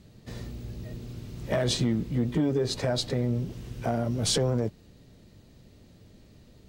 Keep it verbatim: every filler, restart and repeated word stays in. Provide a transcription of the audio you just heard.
As you, you do this testing, um, assuming that